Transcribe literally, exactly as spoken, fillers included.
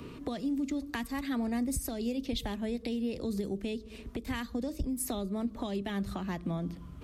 با این وجود قطر همانند سایر کشورهای غیر عضو اوپک به تعهدات این سازمان پایبند خواهد ماند.